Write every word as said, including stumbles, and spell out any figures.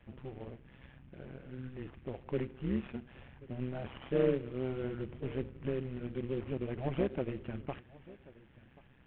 pour euh, les sports collectifs. On achève euh, le projet de plaine de loisirs de la Grangette avec un parc